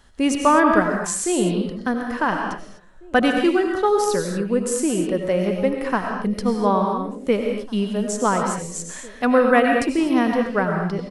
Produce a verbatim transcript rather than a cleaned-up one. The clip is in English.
These barn bracks seemed uncut, but if you went closer you would see that they had been cut into long, thick, even slices, and were ready to be handed round